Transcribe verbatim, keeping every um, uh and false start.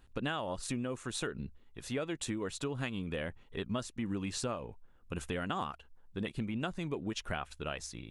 But now I'll soon know for certain. If the other two are still hanging there, it must be really so. But if they are not, then it can be nothing but witchcraft that I see.